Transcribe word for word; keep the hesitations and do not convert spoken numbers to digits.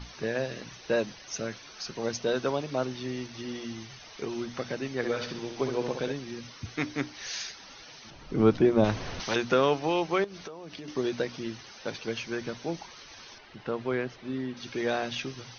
Até, até essa, essa conversa até deu uma animada de, de eu ir pra academia. Agora acho que eu vou correr, vou pra academia. Eu vou treinar. Mas então eu vou, vou então aqui, aproveitar que acho que vai chover daqui a pouco. Então eu vou antes de, de pegar a chuva.